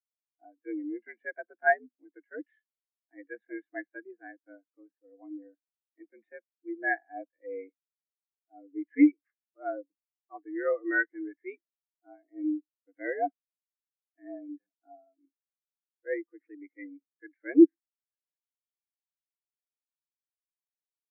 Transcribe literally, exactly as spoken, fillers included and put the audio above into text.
uh, doing an internship at the time with the church. I just finished my studies. I had to go for a one-year internship. We met at a uh, retreat uh, called the Euro-American Retreat uh, in Bavaria, and um, very quickly became good friends.